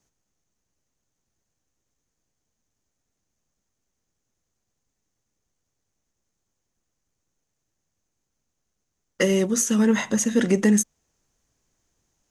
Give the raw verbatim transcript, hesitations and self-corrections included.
آه، بص هو انا بحب اسافر جدا.